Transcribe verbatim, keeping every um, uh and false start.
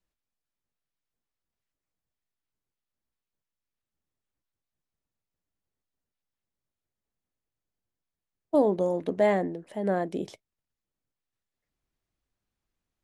Oldu oldu, beğendim, fena değil.